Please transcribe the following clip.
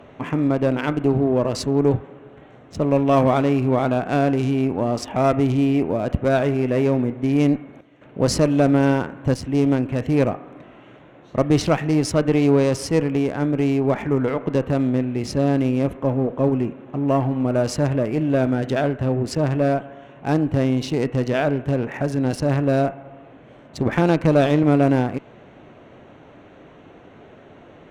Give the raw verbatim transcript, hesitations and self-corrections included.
محمدًا عبده ورسوله صلى الله عليه وعلى آله وأصحابه وأتباعه إلى يوم الدين وسلم تسليماً كثيرا. رب اشرح لي صدري ويسر لي أمري واحلل عقدة من لساني يفقه قولي. اللهم لا سهل إلا ما جعلته سهلا أنت إن شئت جعلت الحزن سهلا سبحانك لا علم لنا.